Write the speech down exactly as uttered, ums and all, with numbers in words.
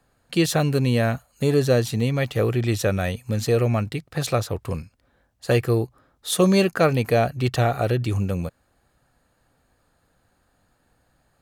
किशानदनीया नैरोजा जिनै मायथाइयाव रिलिज जानाय मोनसे र'मान्टिक फेस्ला सावथुन, जायखौ समीर कार्णिकआ दिथा आरो दिहुनदोंमोन।